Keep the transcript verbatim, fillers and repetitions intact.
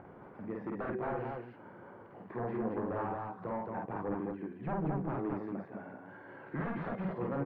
Eh bien, ces belles pages ont plongé mon regard dans la parole de Dieu. Dieu nous parlait ce matin. Le chapitre vingt.